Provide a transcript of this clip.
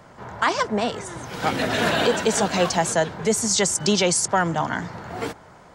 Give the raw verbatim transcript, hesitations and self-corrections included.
I have Mace. Uh, it, it's okay, Tessa. This is just D J's sperm donor.